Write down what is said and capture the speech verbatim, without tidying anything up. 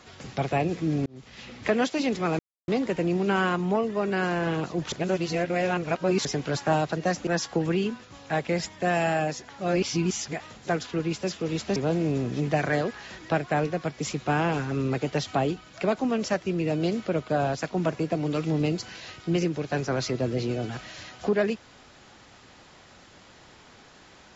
Per tant, que no està gens malament, que tenim una molt bona opció d'origen que sempre està fantàstic descobrir aquestes oasis dels floristes, floristes que van d'arreu per tal de participar en aquest espai que va començar tímidament però que s'ha convertit en un dels moments més importants de la ciutat de Girona. Coralí